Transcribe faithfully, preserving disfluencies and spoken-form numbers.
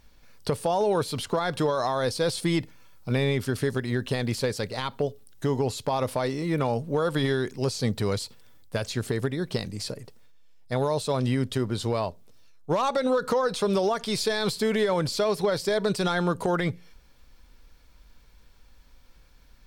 to follow or subscribe to our R S S feed on any of your favorite ear candy sites like Apple, Google, Spotify, you know, wherever you're listening to us, that's your favorite ear candy site. And we're also on YouTube as well. Robin records from the Lucky Sam studio in Southwest Edmonton. I'm recording